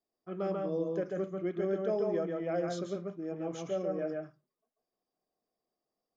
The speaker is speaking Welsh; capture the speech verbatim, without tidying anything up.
Yn aml, dedfrydwyd oedolion i ail-sefydlu yn Awstralia.